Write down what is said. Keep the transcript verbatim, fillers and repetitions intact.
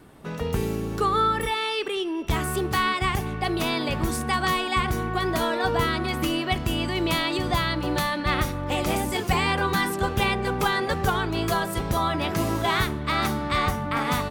Corre y brinca sin parar, también le gusta bailar. Cuando lo baño es divertido y me ayuda mi mamá. Él es el perro más coqueto cuando conmigo se pone a jugar.